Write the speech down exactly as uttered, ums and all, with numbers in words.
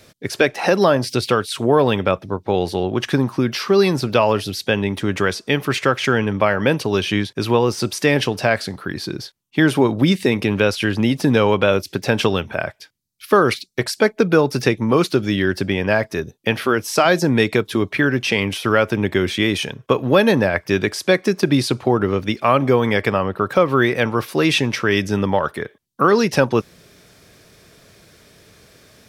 Expect headlines to start swirling about the proposal, which could include trillions of dollars of spending to address infrastructure and environmental issues, as well as substantial tax increases. Here's what we think investors need to know about its potential impact. First, expect the bill to take most of the year to be enacted, and for its size and makeup to appear to change throughout the negotiation. But when enacted, expect it to be supportive of the ongoing economic recovery and reflation trades in the market. Early templates